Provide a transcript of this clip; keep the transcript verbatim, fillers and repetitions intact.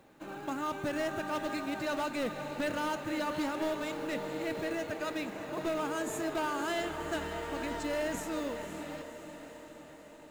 මහා පෙරේතකමකින් හිටියා වගේ මේ රාත්‍රියේ අපි හැමෝම ඉන්නේ මේ පෙරේතකමින් ඔබ වහන්සේව අහන්න මගේ ජේසු